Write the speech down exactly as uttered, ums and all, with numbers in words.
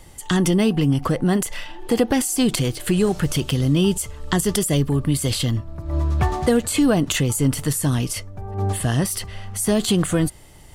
and enabling equipment that are best suited for your particular needs as a disabled musician. There are two entries into the site. First, searching for